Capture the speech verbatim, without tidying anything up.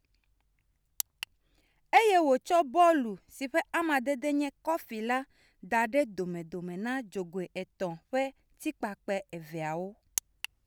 eye wòtsɔ bɔlu si ƒe amadede nye kɔfi la da ɖe domedome na dzogoe etɔ̃ ƒe tikpakpe eveawo.